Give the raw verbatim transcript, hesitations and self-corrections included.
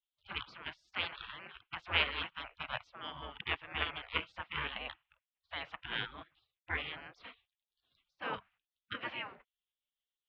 connection with Satan as well. I think that it's more of a meaning as of it says about brains. So obviously